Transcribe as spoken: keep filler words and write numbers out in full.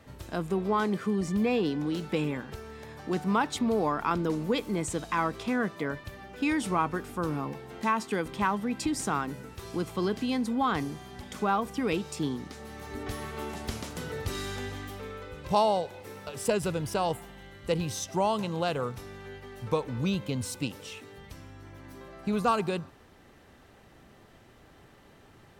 of the one whose name we bear. With much more on the witness of our character, here's Robert Furrow, pastor of Calvary Tucson, with Philippians one, twelve through eighteen. Paul says of himself that he's strong in letter, but weak in speech. He was not a good